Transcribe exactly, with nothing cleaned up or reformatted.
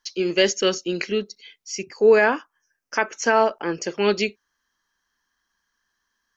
investors include Sequoia Capital and technology